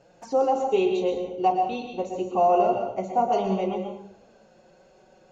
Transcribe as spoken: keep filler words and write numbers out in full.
La sola specie, la P. versicolor, è stata rinvenuta